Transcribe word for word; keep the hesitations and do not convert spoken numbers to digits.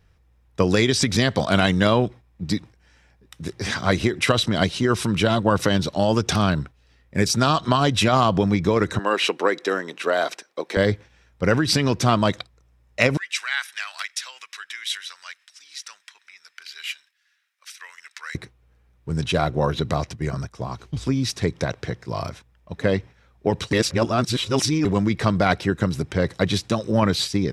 The latest example, and I know, I hear, trust me, I hear from Jaguar fans all the time, and it's not my job when we go to commercial break during a draft, okay? But every single time, like every draft now, I tell the producers, I'm like, please don't put me in the position of throwing a break when the Jaguar is about to be on the clock. Please take that pick live, okay? Or please, when we come back, here comes the pick. I just don't want to see it.